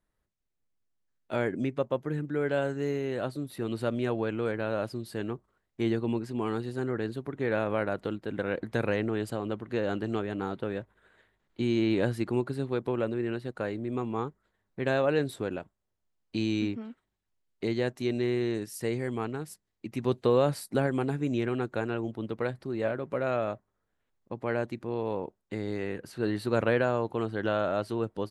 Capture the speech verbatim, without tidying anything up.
A ver, mi papá, por ejemplo, era de Asunción, o sea, mi abuelo era asunceno, y ellos como que se mudaron hacia San Lorenzo porque era barato el, terre- el terreno y esa onda, porque antes no había nada todavía. Y así como que se fue poblando y vinieron hacia acá, y mi mamá era de Valenzuela, y Ujú. ella tiene seis hermanas, y tipo todas las hermanas vinieron acá en algún punto para estudiar o para, o para tipo, eh, seguir su carrera o conocer a, a su esposo.